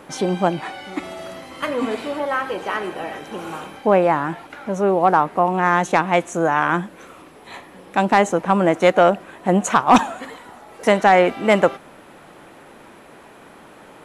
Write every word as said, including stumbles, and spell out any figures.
兴奋。那、啊、你回去会拉给家里的人听吗？会呀、啊，就是我老公啊、小孩子啊。刚开始他们也觉得很吵，现在练得